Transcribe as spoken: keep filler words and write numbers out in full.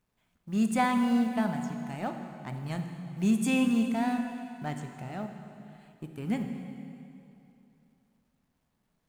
미장이가 맞을까요? 아니면 미쟁이가 맞을까요? 이때는